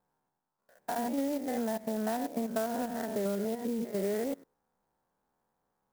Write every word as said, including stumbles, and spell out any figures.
Año Internacional en todas las categorías inferiores